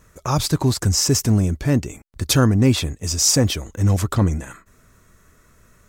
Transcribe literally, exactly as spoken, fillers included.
Obstacles consistently impending, determination is essential in overcoming them.